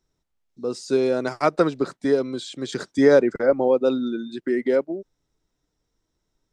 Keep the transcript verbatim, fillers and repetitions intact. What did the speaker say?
بس يعني حتى مش باختيار، مش مش اختياري، فاهم؟ هو ده اللي الجي بي اي جابه.